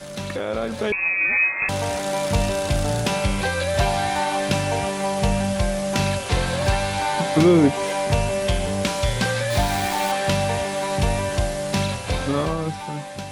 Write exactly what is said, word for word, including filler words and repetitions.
Caralho, tá aí. Putz. Nossa.